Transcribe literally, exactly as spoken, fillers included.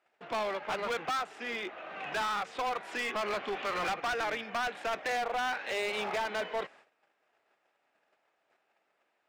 Paolo, a due tu. passi da Sorzi, parla tu, parla la palla rimbalza a terra e inganna il portiere.